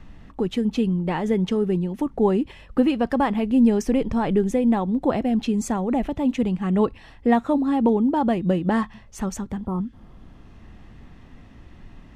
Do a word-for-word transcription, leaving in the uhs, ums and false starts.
của chương trình đã dần trôi về những phút cuối. Quý vị và các bạn hãy ghi nhớ số điện thoại đường dây nóng của ép em chín sáu Đài Phát thanh Truyền hình Hà Nội là không hai bốn ba bảy bảy ba sáu sáu tám tám.